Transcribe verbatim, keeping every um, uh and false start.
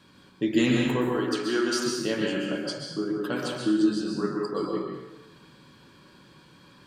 The game incorporates realistic damage effects, including cuts, bruises, and ripped clothing.